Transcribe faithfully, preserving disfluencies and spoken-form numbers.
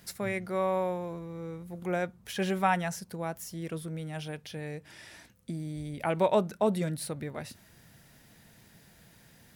swojego w ogóle przeżywania sytuacji, rozumienia rzeczy i albo od, odjąć sobie właśnie.